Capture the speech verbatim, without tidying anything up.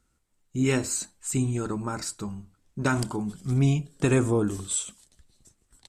Jes, sinjoro Marston, dankon, mi tre volus.